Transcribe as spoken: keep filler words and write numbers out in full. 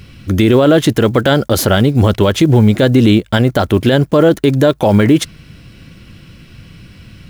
ग्दिरवाला चित्रपटांत असरानीक म्हत्वाची भुमिका दिली आनी तातूंतल्यान परत एकदा कॉमेडी